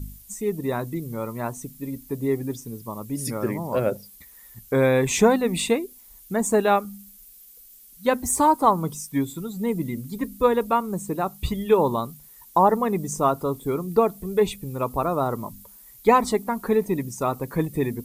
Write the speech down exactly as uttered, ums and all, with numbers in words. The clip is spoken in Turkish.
tavsiyedir yani bilmiyorum. Yani siktir git de diyebilirsiniz bana. Bilmiyorum siktir ama. Evet. Ee, şöyle bir şey. Mesela ya bir saat almak istiyorsunuz, ne bileyim. Gidip böyle ben mesela pilli olan Armani bir saate atıyorum dört bin beş bin lira para vermem. Gerçekten kaliteli bir saate, kaliteli bir